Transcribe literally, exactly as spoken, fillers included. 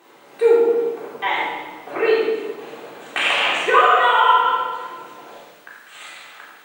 two, and three.